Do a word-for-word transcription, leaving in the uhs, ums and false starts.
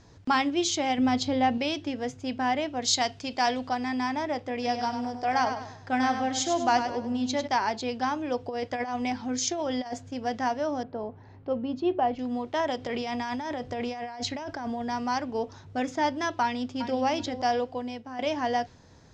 માંડવી શહેરમાં છેલ્લા બે દિવસથી ભારે વરસાદથી તાલુકાના નાના રતડિયા ગામનો તળાવ ઘણા વર્ષો બાદ ઓગની જતા આજે ગામ લોકોએ તળાવને હર્ષોલ્લાસથી વધાવ્યો હતો, તો બીજી બાજુ મોટા રતડિયા, નાના રતડિયા, રાજડા ગામોના માર્ગો વરસાદના પાણીથી ધોવાઈ જતા લોકોને ભારે હાલાકી